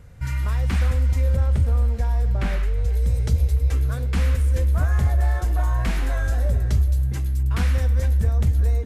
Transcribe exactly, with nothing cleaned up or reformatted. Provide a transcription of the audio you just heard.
My son kill a son guy by day and crucify them by night. I never just play